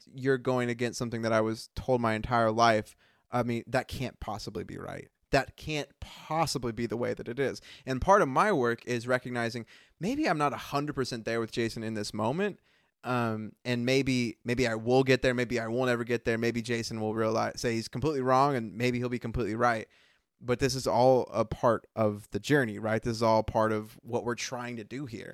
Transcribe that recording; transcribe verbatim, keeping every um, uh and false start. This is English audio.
you're going against something that I was told my entire life. I mean, that can't possibly be right. That can't possibly be the way that it is. And part of my work is recognizing maybe I'm not one hundred percent there with Jason in this moment. Um, and maybe maybe I will get there. Maybe I won't ever get there. Maybe Jason will realize, say he's completely wrong, and maybe he'll be completely right. But this is all a part of the journey, right? This is all part of what we're trying to do here.